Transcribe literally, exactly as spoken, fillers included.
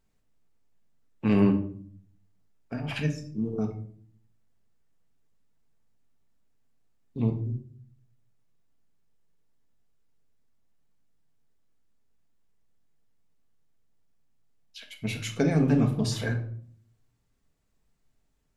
امم أنا حاسس إن- مم. مش مش مش دي عندنا في مصر يعني.